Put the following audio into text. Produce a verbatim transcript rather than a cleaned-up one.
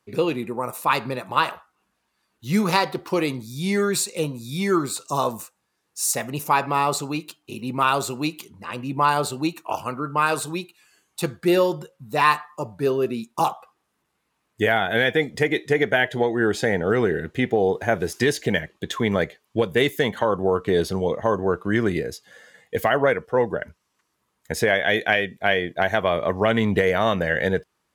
ability to run a five-minute mile. You had to put in years and years of seventy-five miles a week, eighty miles a week, ninety miles a week, one hundred miles a week to build that ability up. Yeah. And I think take it take it back to what we were saying earlier. People have this disconnect between like what they think hard work is and what hard work really is. If I write a program and say I I I, I have a, a running day on there and it's